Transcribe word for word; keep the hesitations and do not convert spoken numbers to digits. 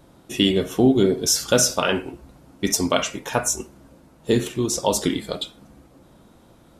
Der unfähige Vogel ist Fressfeinden, wie zum Beispiel Katzen, hilflos ausgeliefert.